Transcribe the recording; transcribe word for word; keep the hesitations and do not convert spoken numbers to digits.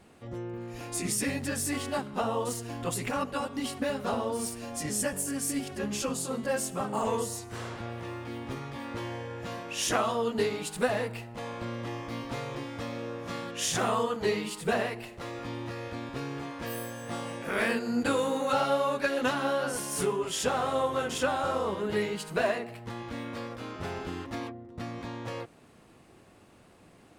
Sie sehnte sich nach Haus, doch sie kam dort nicht mehr raus. Sie setzte sich den Schuss und es war aus. Schau nicht weg, schau nicht weg. Wenn du Augen hast zu schauen, schau nicht weg.